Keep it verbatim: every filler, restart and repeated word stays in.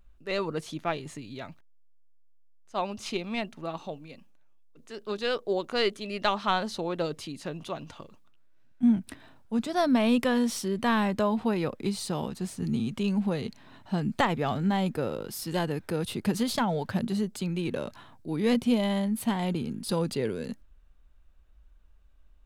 给我的启发也是一样，从前面读到后面，我觉得我可以经历到他所谓的起承转合。嗯，我觉得每一个时代都会有一首就是你一定会很代表那一个时代的歌曲，可是像我可能就是经历了五月天、蔡依林、周杰伦。